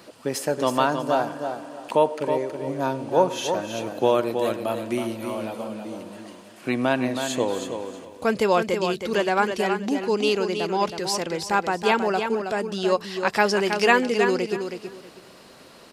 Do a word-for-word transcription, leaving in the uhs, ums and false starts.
Questa domanda copre un'angoscia nel cuore del bambino o la bambina. Rimane solo. Quante volte addirittura davanti al buco nero della morte, osserva il Papa, diamo la colpa a Dio a causa del grande dolore che